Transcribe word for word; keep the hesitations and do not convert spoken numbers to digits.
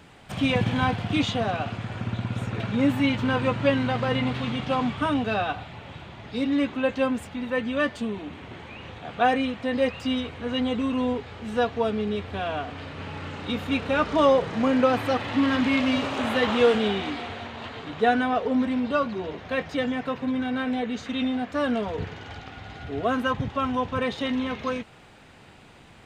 Kia tunahakikisha jinsi tunavyopenda bali ni kujitoa mhanga ili kuletea msikilizaji wetu habari tendeti na zenye duru za kuaminika. Ifikapo mwendo wa saa kumi na mbili za jioni, vijana wa umri mdogo kati ya miaka kumi na nane hadi ishirini na tano huanza kupanga operesheni ya kwa